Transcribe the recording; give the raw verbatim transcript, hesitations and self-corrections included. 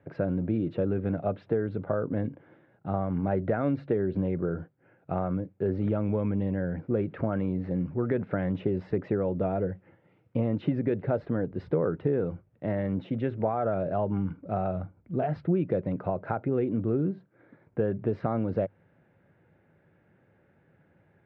on the beach. I live in an upstairs apartment. Um, my downstairs neighbor um, is a young woman in her late twenties, and we're good friends. She has a six-year-old daughter, and she's a good customer at the store, too. And she just bought an album uh, last week, I think, called Copulatin' Blues. The, the song was...